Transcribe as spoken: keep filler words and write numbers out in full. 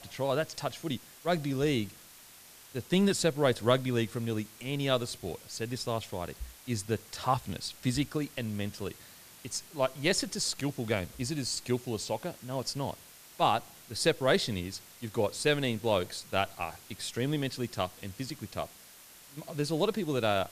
to try. That's touch footy. Rugby league, the thing that separates rugby league from nearly any other sport, I said this last Friday, is the toughness, physically and mentally. It's like, yes, it's a skillful game. Is it as skillful as soccer? No, it's not. But the separation is you've got seventeen blokes that are extremely mentally tough and physically tough. There's a lot of people that are